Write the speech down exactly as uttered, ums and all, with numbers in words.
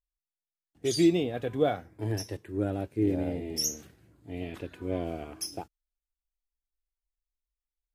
Baby ini ada dua. Eh, ada dua lagi ya, nih. Ini ada dua.